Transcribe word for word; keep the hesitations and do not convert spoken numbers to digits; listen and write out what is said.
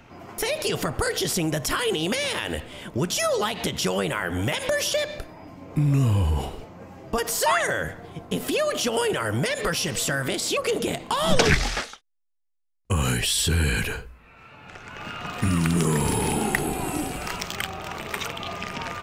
Thank you for purchasing the Tiny Man. Would you like to join our membership? No. But sir, if you join our membership service, you can get all of... I said no.